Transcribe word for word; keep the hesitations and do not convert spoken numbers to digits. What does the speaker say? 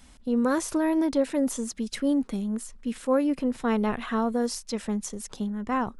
You must learn the differences between things before you can find out how those differences came about.